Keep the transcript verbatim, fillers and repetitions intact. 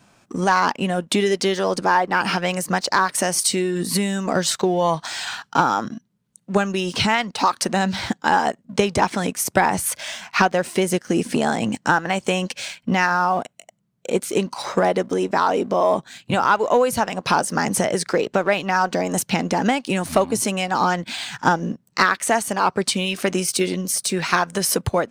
La, you know, due to the digital divide, not having as much access to Zoom or school, um, when we can talk to them, uh, they definitely express how they're physically feeling. Um, and I think now it's incredibly valuable. You know, always having a positive mindset is great, but right now during this pandemic, you know, focusing in on um, access and opportunity for these students to have the support